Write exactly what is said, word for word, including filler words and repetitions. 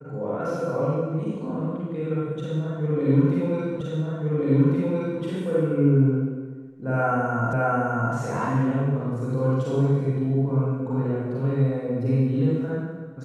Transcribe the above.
Quasar, o algo un disco, ¿no? Tú que lo escuchas más. Yo, el último que escuché, yo, el último que escuché fue el, la, la, hace años ya, pues, cuando fue todo el show este que tuvo con, con el actor eh, Jake Gyllenhaal.